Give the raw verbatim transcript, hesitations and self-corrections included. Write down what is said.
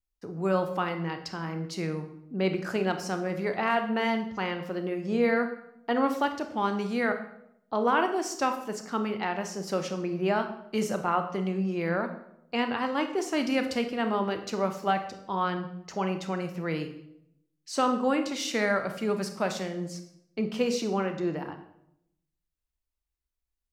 will find that time to maybe clean up some of your admin, plan for the new year, and reflect upon the year. A lot of the stuff that's coming at us in social media is about the new year, and I like this idea of taking a moment to reflect on twenty twenty-three. So I'm going to share a few of his questions in case you want to do that.